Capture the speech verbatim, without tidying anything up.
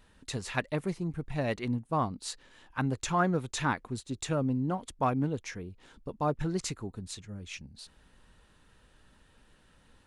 had everything prepared in advance, and the time of attack was determined not by military but by political considerations.